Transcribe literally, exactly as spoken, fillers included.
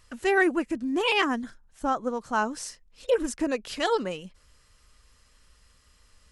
A very wicked man, thought Little Klaus. He was gonna kill me.